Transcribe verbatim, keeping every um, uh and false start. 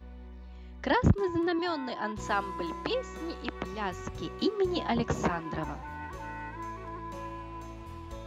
Краснознаменный ансамбль песни и пляски имени Александрова.